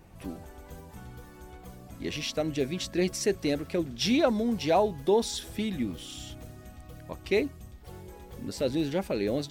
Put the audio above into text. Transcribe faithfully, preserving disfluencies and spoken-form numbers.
E a gente está no dia vinte e três de setembro, que é o Dia Mundial dos Filhos. Ok? Nos Estados Unidos, eu já falei, onze